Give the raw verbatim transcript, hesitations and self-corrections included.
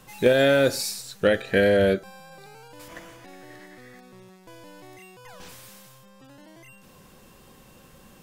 Yes, crackhead.